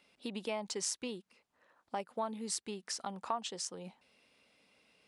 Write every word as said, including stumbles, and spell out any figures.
He began to speak, like one who speaks unconsciously.